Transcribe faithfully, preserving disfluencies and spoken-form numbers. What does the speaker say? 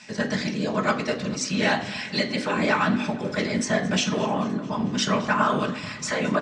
الداخلية والرابطة التونسية للدفاع عن حقوق الإنسان مشروع ومشروع تعاون سيمثل